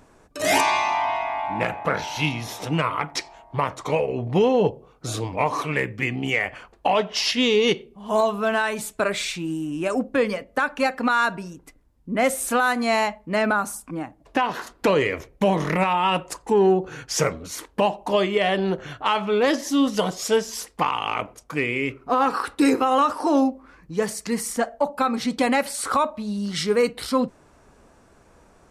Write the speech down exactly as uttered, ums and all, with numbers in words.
Neprzyst nad, matko Ubu, zmochly by mě oči. Hovnaj sprší, je úplně tak, jak má být. Neslaně, nemastně. Tak to je v pořádku, jsem spokojen a vlezu zase zpátky. Ach ty valachu, jestli se okamžitě nevzchopíš, vytřu.